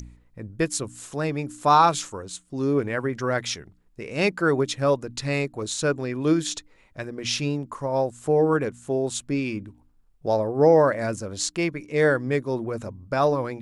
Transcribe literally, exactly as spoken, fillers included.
and bits of flaming phosphorus flew in every direction. The anchor which held the tank was suddenly loosed, and the machine crawled forward at full speed, while a roar as of escaping air mingled with a bellowing